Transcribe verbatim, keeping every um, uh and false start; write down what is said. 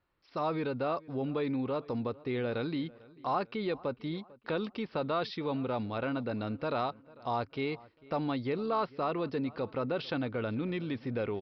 ಸಾವಿರದ ಒಂಬೈನೂರ ತೊಂಬತ್ತೇಳರಲ್ಲಿ ಆಕೆಯ ಪತಿ ಕಲ್ಕಿ ಸದಾಶಿವಂರ ಮರಣದ ನಂತರ ಆಕೆ ತಮ್ಮ ಎಲ್ಲಾ ಸಾರ್ವಜನಿಕ ಪ್ರದರ್ಶನಗಳನ್ನು ನಿಲ್ಲಿಸಿದರು.